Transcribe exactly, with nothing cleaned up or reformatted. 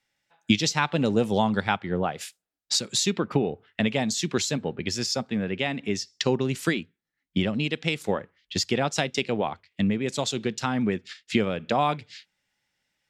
You just happen to live a longer, happier life. So super cool. And again, super simple, because this is something that, again, is totally free. You don't need to pay for it. Just get outside, take a walk. And maybe it's also a good time with, if you have a dog,